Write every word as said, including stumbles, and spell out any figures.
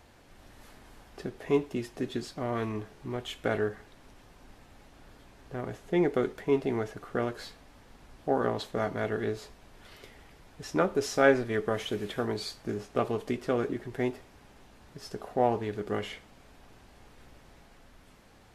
to paint these stitches on much better. Now, a thing about painting with acrylics, or oils for that matter, is it's not the size of your brush that determines the level of detail that you can paint, it's the quality of the brush.